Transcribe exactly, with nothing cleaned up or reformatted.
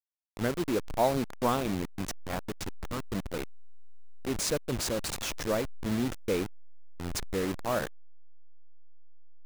Remember the appalling crime that these Catholics had contemplated. They had set themselves to strike the new faith in its very heart.